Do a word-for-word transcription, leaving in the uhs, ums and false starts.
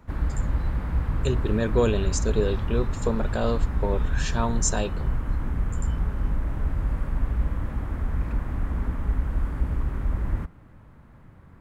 El primer gol en la historia del club fue marcado por Shaun Saicon.